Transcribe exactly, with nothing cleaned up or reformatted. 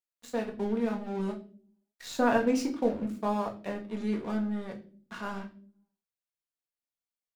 udsatte boligområder, så er risikoen for, at eleverne har